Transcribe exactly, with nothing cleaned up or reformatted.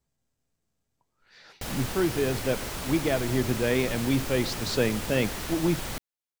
The truth is that we gather here today and we face the same thing. We